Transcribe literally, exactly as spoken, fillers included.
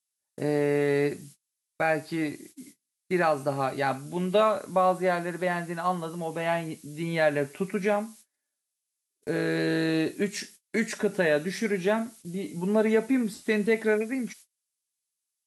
Eee, belki biraz daha ya bunda bazı yerleri beğendiğini anladım. O beğendiğin yerleri tutacağım. Eee üç üç kıtaya düşüreceğim. Bir, bunları yapayım. Seni tekrar arayayım.